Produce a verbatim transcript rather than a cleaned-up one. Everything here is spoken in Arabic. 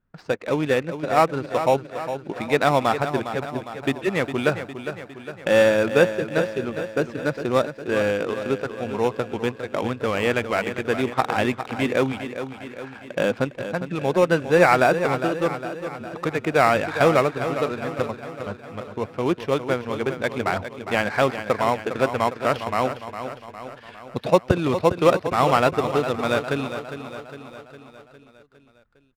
نفسك قوي، لان انت قاعده الصحاب وفنجان قهوه مع حد بتحبه بالدنيا كلها. آه بس في نفس الوقت بس في نفس الوقت آه اسرتك ومراتك وبنتك او انت وعيالك بعد كده ليهم حق عليك كبير قوي. آه فانت تهندل الموضوع ده ازاي على قد ما تقدر. كده كده حاول على قد ما تقدر ان انت ما ما تفوتش وجبه من وجبات الاكل معاهم، يعني حاول تفطر معاهم، تتغدى معاهم، تتعشى معاهم، وتحط وتحط وقت معاهم على قد ما تقدر ما لا يقل